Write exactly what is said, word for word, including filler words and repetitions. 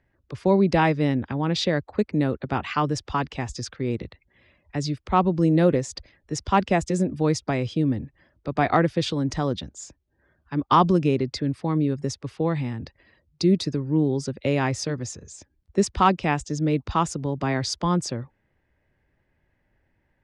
Before we dive in, I want to share a quick note about how this podcast is created. As you've probably noticed, this podcast isn't voiced by a human, but by artificial intelligence. I'm obligated to inform you of this beforehand, due to the rules of A I services. This podcast is made possible by our sponsor,